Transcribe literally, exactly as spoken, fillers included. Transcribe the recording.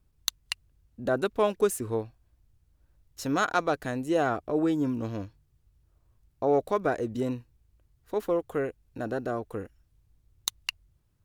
Dadepɔnkɔ si hɔ. Kyima aba kandzea a ɔwɔ enyim no ho. Ɔwɔ kɔba ebien. Fofor kor na dadaw kor.